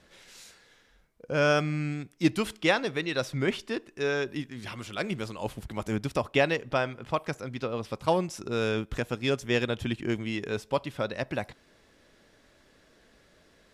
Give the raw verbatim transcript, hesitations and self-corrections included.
Ähm, ihr dürft gerne, wenn ihr das möchtet, äh, wir haben schon lange nicht mehr so einen Aufruf gemacht, aber ihr dürft auch gerne beim Podcast-Anbieter eures Vertrauens, äh, präferiert wäre natürlich irgendwie äh, Spotify oder Apple.